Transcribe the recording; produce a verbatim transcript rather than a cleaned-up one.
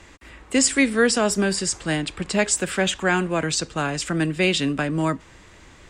This reverse osmosis plant protects the fresh groundwater supplies from invasion by more